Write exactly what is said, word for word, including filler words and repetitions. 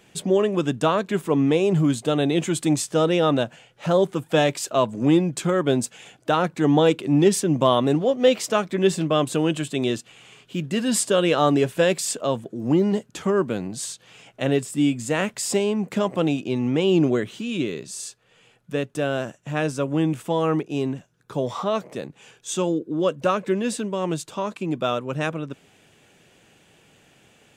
This morning with a doctor from Maine who's done an interesting study on the health effects of wind turbines, Doctor Mike Nissenbaum. And what makes Doctor Nissenbaum so interesting is he did a study on the effects of wind turbines, and it's the exact same company in Maine where he is that uh, has a wind farm in Cohocton. So what Doctor Nissenbaum is talking about, what happened to the